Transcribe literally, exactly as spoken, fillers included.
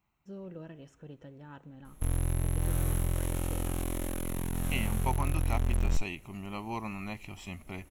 L'ora riesco a ritagliarmela, perché poi torniamo poi la sera. E un po' quando capita, sai, col mio lavoro non è che ho sempre